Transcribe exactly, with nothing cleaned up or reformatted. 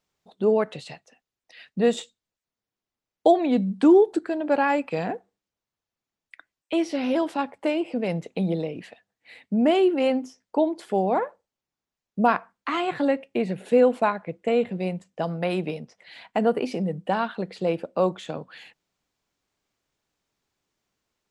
door te zetten. Dus om je doel te kunnen bereiken, is er heel vaak tegenwind in je leven. Meewind komt voor, maar eigenlijk is er veel vaker tegenwind dan meewind. En dat is in het dagelijks leven ook zo.